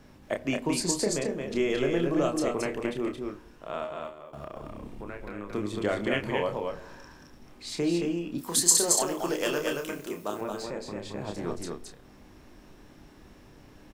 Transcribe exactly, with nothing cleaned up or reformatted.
একটা ইকোসিস্টেমে যে এলিমেন্ট গুলো আছে কোন একটা কিছু কোন একটা নতুন কিছু জার্মিনেট হওয়ার সেই ইকোসিস্টেমের অনেকগুলো এলিমেন্ট কিন্তু বাংলাদেশে এখন এসে হাজির হচ্ছে।